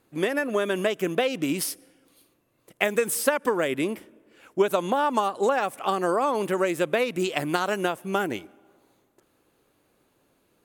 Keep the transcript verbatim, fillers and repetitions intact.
men and women making babies and then separating with a mama left on her own to raise a baby and not enough money.